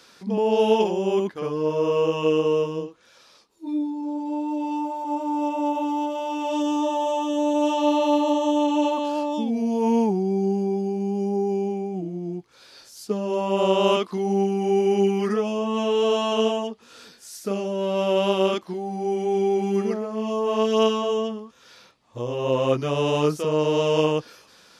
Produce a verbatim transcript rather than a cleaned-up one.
Mocha. Sakura, Sakura, Hanasa.